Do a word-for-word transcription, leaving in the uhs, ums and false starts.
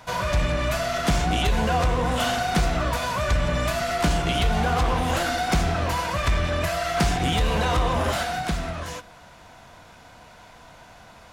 You know, you know, you know.